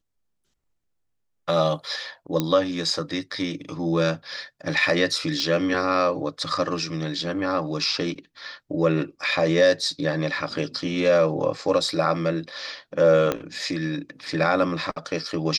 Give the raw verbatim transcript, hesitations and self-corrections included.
آه، والله يا صديقي، هو الحياة في الجامعة والتخرج من الجامعة هو الشيء، والحياة يعني الحقيقية وفرص العمل آه، في ال- في العالم الحقيقي هو